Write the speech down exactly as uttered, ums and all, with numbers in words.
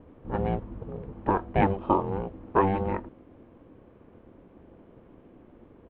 อันนี้ตักเตรียมของไปยังไง